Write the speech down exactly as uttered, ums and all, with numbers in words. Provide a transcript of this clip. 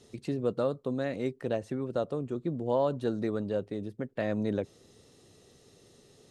एक चीज बताओ, तो मैं एक रेसिपी बताता हूँ जो कि बहुत जल्दी बन जाती है, जिसमें टाइम नहीं लगता।